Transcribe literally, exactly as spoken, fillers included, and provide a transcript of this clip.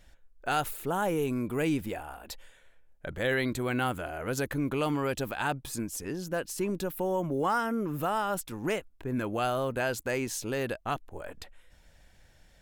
A flying graveyard, appearing to another as a conglomerate of absences that seemed to form one vast rip in the world as they slid upward.